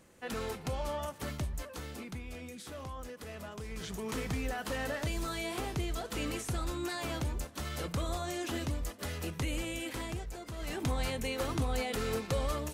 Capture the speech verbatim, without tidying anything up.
Любов, і більшого не треба, лиш бути біля тебе. Ти моє диво, ти мій сон наяву, тобою живу і дихаю тобою, моє диво, моя любов.